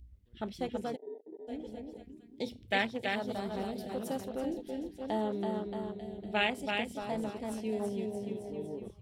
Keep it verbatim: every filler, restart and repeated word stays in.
habe ich ja gesagt, ich, da ich jetzt gerade im Heilungsprozess bin, ähm, ähm, weiß ich, dass ich eine Beziehung